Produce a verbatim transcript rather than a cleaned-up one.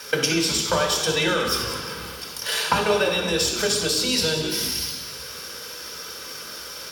of Jesus Christ to the earth. I know that in this Christmas season,